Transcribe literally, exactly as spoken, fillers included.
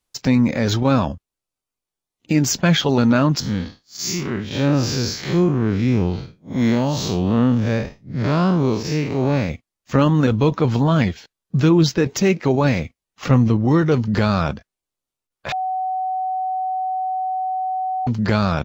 thing as well. In special announcements for Genesis two revealed, we also learn that God will take away from the book of life those that take away from the word of God. Of God.